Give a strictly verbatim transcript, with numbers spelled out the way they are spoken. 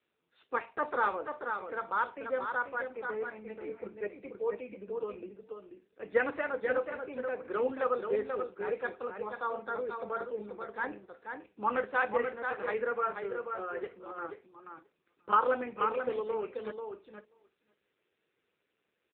స్పష్టత రావాలి. ఇక్కడ భారతీయ జనతా పార్టీ ఇప్పుడు గట్టి పోటీకి దిగుతోంది. జనసేన జనసేన గ్రౌండ్ లెవెల్ కార్యకర్తలు చూస్తా ఉంటారు, ఇష్టపడుతూ ఉంటారు. కానీ మొన్నటిసారి హైదరాబాద్ హైదరాబాద్ మన పార్లమెంట్ పార్లమెంట్లో వచ్చినట్టు